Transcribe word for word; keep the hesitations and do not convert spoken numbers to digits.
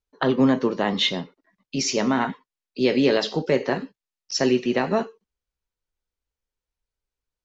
alguna tardanxa, i si a mà hi havia l'escopeta, se li tirava.